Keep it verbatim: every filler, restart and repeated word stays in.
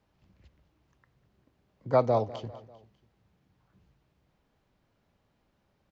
гадалки